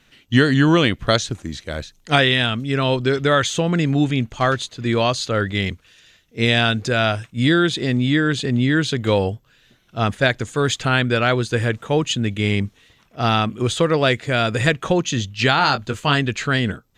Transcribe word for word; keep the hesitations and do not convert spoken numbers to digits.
You're you're really impressed with these guys. I am. You know, there there are so many moving parts to the All-Star game. And uh, years and years and years ago, uh, in fact, the first time that I was the head coach in the game, um, it was sort of like uh, the head coach's job to find a trainer.